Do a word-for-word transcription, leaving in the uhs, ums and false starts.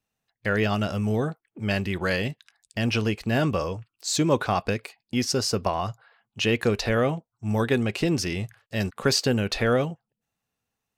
Ariana Amour, Mandy Ray, Angelique Nambo, Sumo Kopic, Issa Sabah, Jake Otero, Morgan McKinsey, and Kristen Otero.